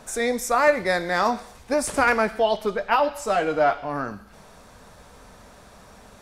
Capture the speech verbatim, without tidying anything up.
Same side again now. This time I fall to the outside of that arm.